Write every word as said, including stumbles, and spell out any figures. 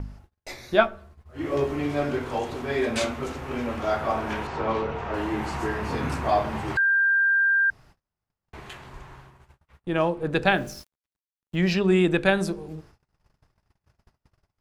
Yep. Are you opening them to cultivate and then putting them back on, and if so, are you experiencing problems with? You know, it depends. Usually it depends.